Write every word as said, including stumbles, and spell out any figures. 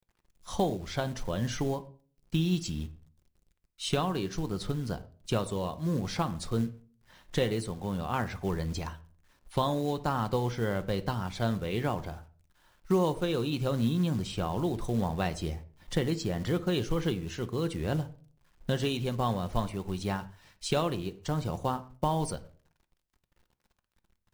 后山传说第一集。小李住的村子叫做木上村，这里总共有二十户人家，房屋大都是被大山围绕着，若非有一条泥泞的小路通往外界，这里简直可以说是与世隔绝了。那是一天傍晚放学回家，小李、张小花、包子